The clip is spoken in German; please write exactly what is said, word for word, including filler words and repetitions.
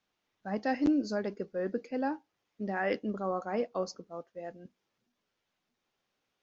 Weiterhin soll der Gewölbekeller in der alten Brauerei ausgebaut werden.